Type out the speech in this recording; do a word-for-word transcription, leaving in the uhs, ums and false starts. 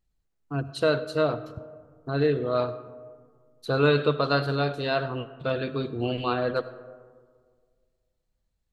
अच्छा अच्छा। अरे वाह। चलो ये तो पता चला कि यार हम पहले कोई घूम आए तब।